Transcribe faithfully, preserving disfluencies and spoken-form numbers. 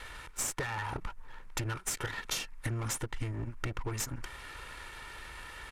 Stab, do not scratch, and must the pin be poisoned.